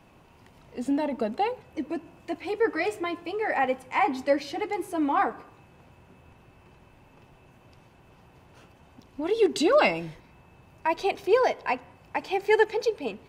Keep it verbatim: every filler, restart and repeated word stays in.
Isn't that a good thing? But the paper grazed my finger at its edge. There should have been some mark. What are you doing? I can't feel it. I, I can't feel the pinching pain.